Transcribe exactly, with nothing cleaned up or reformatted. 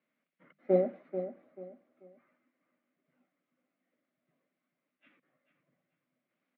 four, four, four, four.